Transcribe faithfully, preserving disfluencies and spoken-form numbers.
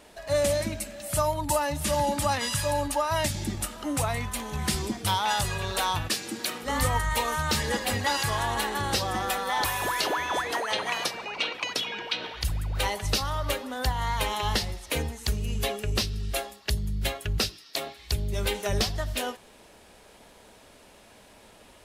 Hey, sound boy, sound boy, sound boy, why do you all laugh? Rock us straight in a sound boy. As far as my eyes can see, there is a lot of love.